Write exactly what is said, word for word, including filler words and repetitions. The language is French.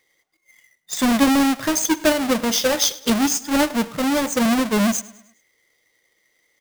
Son domaine principal de recherche est l'histoire des premières années de l'histoire.